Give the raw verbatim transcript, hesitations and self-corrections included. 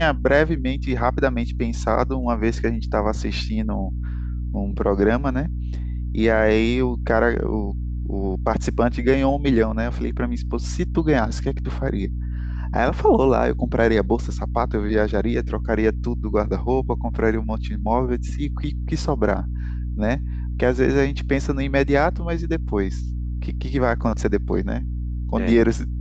brevemente e rapidamente pensado uma vez que a gente estava assistindo um, um programa, né? E aí o cara, o, o participante ganhou um milhão, né? Eu falei para minha esposa, se tu ganhasse, o que é que tu faria? Aí ela falou lá, eu compraria bolsa, sapato, eu viajaria, trocaria tudo do guarda-roupa, compraria um monte de imóvel, eu disse, o que, que sobrar, né? Porque às vezes a gente pensa no imediato, mas e depois? O que, que vai acontecer depois, né? Com É. dinheiro